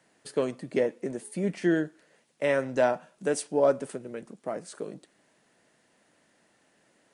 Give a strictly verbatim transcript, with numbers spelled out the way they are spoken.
is going to get in the future, and uh, that's what the fundamental price is going to